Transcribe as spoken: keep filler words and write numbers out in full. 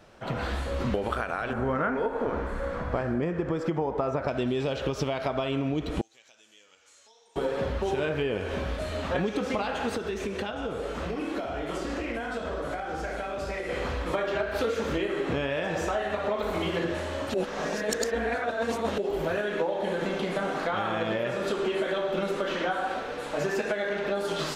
Boa pra caralho. Boa, né? Louco, mano. Rapaz, mesmo depois que voltar às academias, eu acho que você vai acabar indo muito pouco em academia, velho. Você vai ver, velho. É muito prático você ter isso em casa, velho. Muito, cara. E você treinar na sua própria casa, você acaba, você vai direto pro seu chuveiro. É. Você sai da própria comida. Você vai levar igual, que ainda tem que entrar no carro, é. Não sei o que, pegar o trânsito pra chegar. Às vezes você pega aquele trânsito de